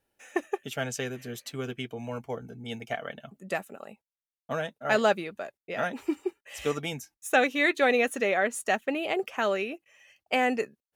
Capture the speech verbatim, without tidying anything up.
You're trying to say that there's two other people more important than me and the cat right now? Definitely. All right. All right. I love you, but yeah. All right. Spill the beans. So here joining us today are Stephanie and Kelly. And